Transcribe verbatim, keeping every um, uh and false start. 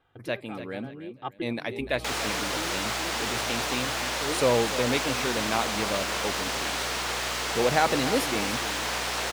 protecting the rim, and I think that's just going to be the thing with this Kings team. So they're making sure to not give up open threes. So what happened in this game